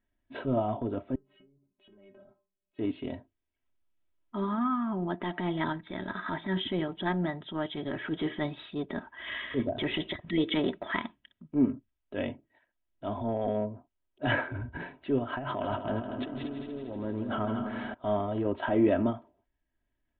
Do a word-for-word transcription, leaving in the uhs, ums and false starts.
测啊或者分析之类的这些。哦，我大概了解了，好像是有专门做这个数据分析的，是的，就是针对这一块。嗯，对，然后就还好啦，反正就是我们银行啊、呃、有裁员嘛，